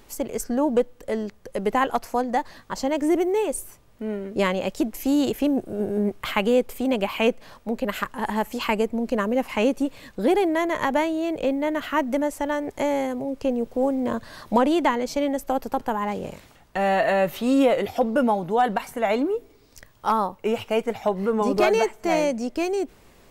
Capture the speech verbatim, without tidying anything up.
نفس الاسلوب بتاع الاطفال ده عشان اجذب الناس. مم. يعني اكيد في في حاجات، في نجاحات ممكن احققها، في حاجات ممكن اعملها في حياتي، غير ان انا ابين ان انا حد مثلا ممكن يكون مريض علشان الناس تقعد تطبطب عليا يعني. آه في الحب موضوع البحث العلمي؟ اه ايه حكايه الحب موضوع دي كانت البحث العلمي؟ دي كانت